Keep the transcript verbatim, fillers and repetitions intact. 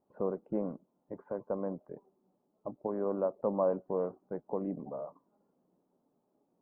sobre quién exactamente apoyó la toma del poder de Coimbra.